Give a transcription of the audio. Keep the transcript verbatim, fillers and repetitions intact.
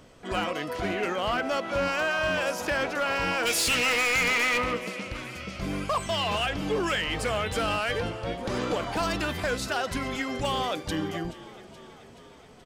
Loud and clear, I'm the best hairdresser. I'm great, aren't I? What kind of hairstyle do you want? Do you